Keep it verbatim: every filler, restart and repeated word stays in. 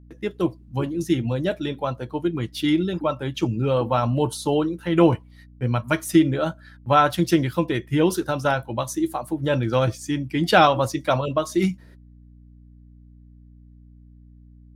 tiếp tục với những gì mới nhất liên quan tới covid mười chín, liên quan tới chủng ngừa và một số những thay đổi về mặt vaccine nữa. Và chương trình thì không thể thiếu sự tham gia của bác sĩ Phạm Phúc Nhân được rồi. Xin kính chào và xin cảm ơn bác sĩ.